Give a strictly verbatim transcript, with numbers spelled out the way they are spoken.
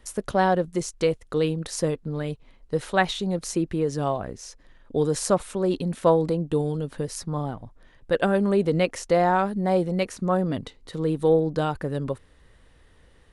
As the cloud of this death gleamed certainly, the flashing of Sepia's eyes, or the softly enfolding dawn of her smile, but only the next hour, nay, the next moment, to leave all darker than before.